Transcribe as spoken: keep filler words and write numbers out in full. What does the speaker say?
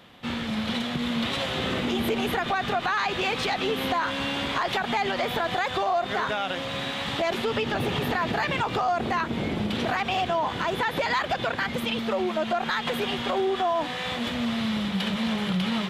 In sinistra quattro vai, dieci a vista, al cartello destra tre corta, per subito sinistra tre meno corta, tre meno, ai salti allarga, tornante sinistro uno, tornante sinistro uno,